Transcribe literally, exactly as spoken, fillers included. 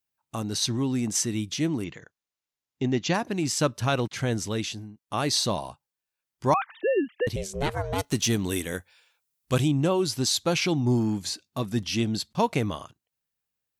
on the Cerulean City gym leader. In the Japanese subtitle translation I saw, Brock says that he's never met the gym leader, but he knows the special moves of the gym's Pokemon.